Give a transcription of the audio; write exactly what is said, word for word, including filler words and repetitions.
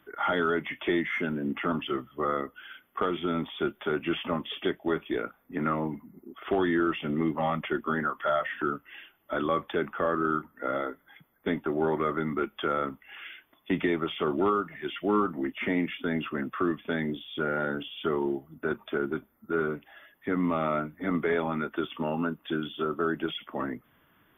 higher education in terms of uh, presidents that uh, just don't stick with you, you know, four years and move on to a greener pasture. I love Ted Carter, uh, think the world of him, but uh, he gave us our word, his word. We changed things, we improved things, uh, so that uh, the, the him uh, him bailing at this moment is uh, very disappointing.